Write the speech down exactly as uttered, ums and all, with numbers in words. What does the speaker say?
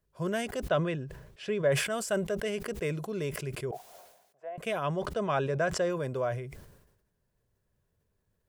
हुन हिक तमिल श्री वैष्णव संत ते हिकु तेलुगु लेखु लिख्यो, जंहिं खे आमुक्तमाल्यदा चयो वेंदो आहे।